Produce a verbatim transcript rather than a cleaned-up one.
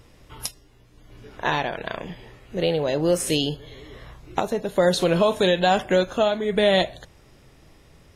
I don't know. But anyway, we'll see. I'll take the first one and hopefully the doctor will call me back.